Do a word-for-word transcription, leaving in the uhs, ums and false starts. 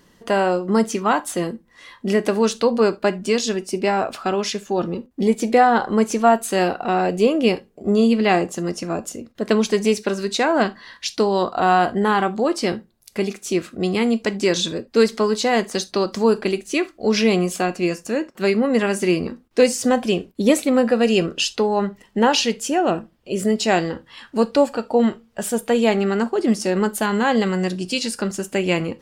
Это мотивация для того, чтобы поддерживать себя в хорошей форме. Для тебя мотивация а, деньги не является мотивацией, потому что здесь прозвучало, что а, на работе коллектив меня не поддерживает. То есть получается, что твой коллектив уже не соответствует твоему мировоззрению. То есть смотри, если мы говорим, что наше тело изначально, вот то, в каком состоянии мы находимся, эмоциональном, энергетическом состоянии,